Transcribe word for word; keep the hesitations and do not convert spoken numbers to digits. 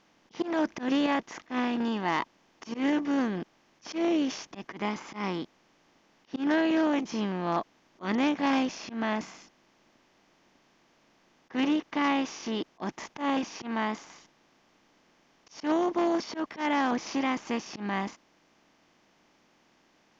火の取り扱いには十分注意してください。火の用心をお願いします。繰り返しお伝えします。消防署からお知らせします。